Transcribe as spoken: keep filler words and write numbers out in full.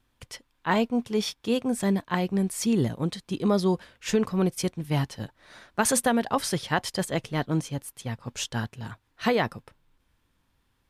eigentlich gegen seine eigenen Ziele und die immer so schön kommunizierten Werte. Was es damit auf sich hat, das erklärt uns jetzt Jakob Stadler. Hi Jakob.